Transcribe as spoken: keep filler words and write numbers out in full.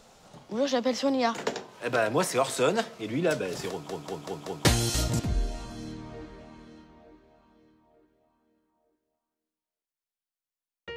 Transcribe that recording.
Bonjour, je m'appelle Sonia. Eh ben, moi, c'est Orson. Et lui, là, ben, c'est Ron, Ron, Ron, Ron, Ron.